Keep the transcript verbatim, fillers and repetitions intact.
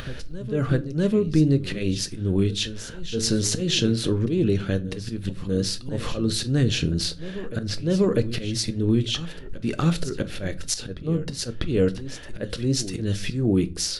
There had never been a case in which the sensations really had the vividness of hallucinations, and never a case in which the after effects had not disappeared, at least in a few weeks.